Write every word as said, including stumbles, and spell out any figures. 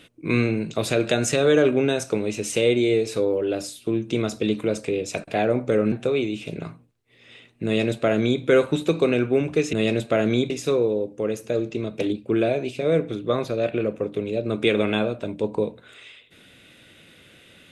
Mm, o sea, alcancé a ver algunas, como dice, series o las últimas películas que sacaron, pero no, y dije, no, no, ya no es para mí. Pero justo con el boom que se, no, ya no es para mí, hizo por esta última película, dije, a ver, pues vamos a darle la oportunidad, no pierdo nada, tampoco